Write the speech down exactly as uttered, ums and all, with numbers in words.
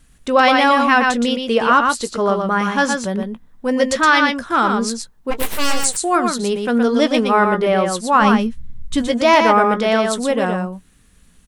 Do I know how to meet the obstacle of my husband when the time comes which transforms me from the living Armadale's wife to the dead Armadale's widow?